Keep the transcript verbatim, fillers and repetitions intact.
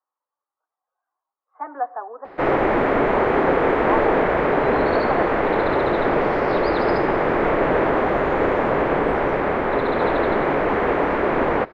Sembla asseguda...